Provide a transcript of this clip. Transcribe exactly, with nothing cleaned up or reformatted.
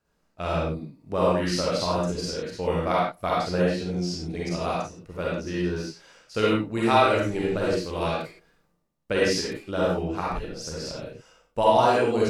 um, well-researched scientists are exploring vac- vaccinations and things like that to prevent diseases. So we have everything in place for like basic level happiness, they say. But I almost